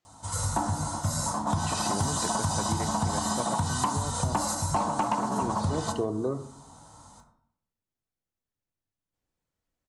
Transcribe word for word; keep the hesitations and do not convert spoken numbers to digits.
Successivamente questa direttiva è stata cambiata. Esatto,